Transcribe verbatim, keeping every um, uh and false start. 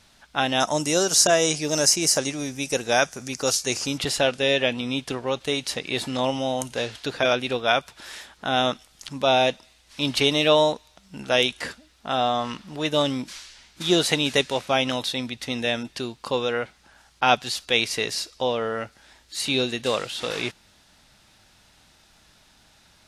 And uh, on the other side, you're gonna see it's a little bit bigger gap because the hinges are there and you need to rotate. It's normal to have a little gap, uh, but in general, like um, we don't use any type of vinyls in between them to cover up spaces or seal the door. So if